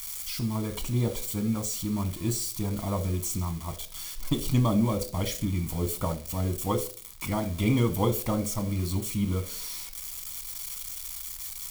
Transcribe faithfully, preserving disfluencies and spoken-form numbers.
schon mal erklärt, wenn das jemand ist, der einen Allerweltsnamen hat. Ich nehme mal nur als Beispiel den Wolfgang, weil Wolfgänge, Wolfgangs haben wir so viele.